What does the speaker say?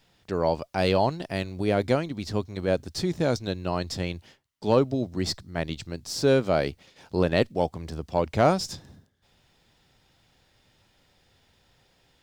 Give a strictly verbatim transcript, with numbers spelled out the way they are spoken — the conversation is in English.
of Aon, and we are going to be talking about the two thousand nineteen Global Risk Management Survey. Lynette, welcome to the podcast.